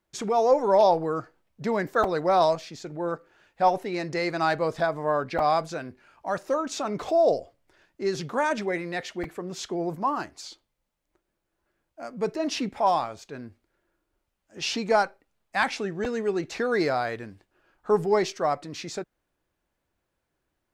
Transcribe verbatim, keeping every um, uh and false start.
So, well, overall, we're doing fairly well. She said, we're healthy, and Dave and I both have our jobs. And our third son, Cole, is graduating next week from the School of Mines. Uh, but then she paused, and she got actually really, really teary-eyed, and her voice dropped, and she said,